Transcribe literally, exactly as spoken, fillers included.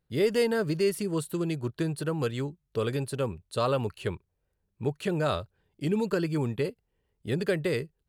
ఏదైనా విదేశీ వస్తువుని గుర్తించడం మరియు తొలగించడం చాలా ముఖ్యం, ముఖ్యంగా ఇనుము కలిగి ఉంటే, ఎందుకంటే